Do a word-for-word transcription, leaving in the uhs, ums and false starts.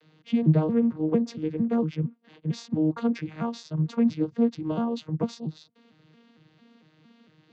Jean Dalrymple went to live in Belgium, in a small country house some twenty or thirty miles from Brussels.